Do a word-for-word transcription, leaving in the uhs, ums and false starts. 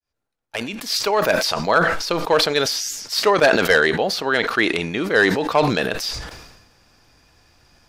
I need to store that somewhere, so of course I'm going to store that in a variable. So we're going to create a new variable called minutes.